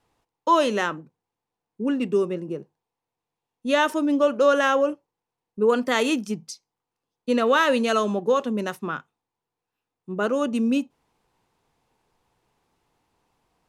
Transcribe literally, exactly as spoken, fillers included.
oy lamɗo wulni domel ngel yaafomi ngol ɗo lawol mi wonta yejjidde ina wawi nyalawma goto mi nafma mbarodi mi